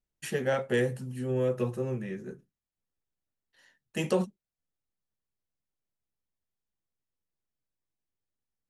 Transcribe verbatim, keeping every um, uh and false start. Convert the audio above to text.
chegar perto de uma torta holandesa. Tem torta.